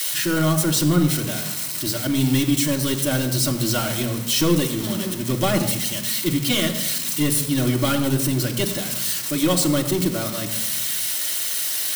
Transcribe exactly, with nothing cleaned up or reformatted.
Sure, and offer some money for that. I mean, maybe translate that into some desire. You know, show that you want it, and go buy it if you can. If you can't, if, you know, you're buying other things, I get that. But you also might think about, like,